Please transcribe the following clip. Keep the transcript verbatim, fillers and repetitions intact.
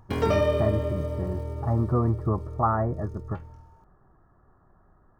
sentences I'm going to apply as a professor.